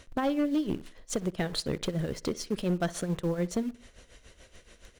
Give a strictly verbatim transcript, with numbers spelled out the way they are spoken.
"By your leave," said the counsellor to the hostess, who came bustling towards him.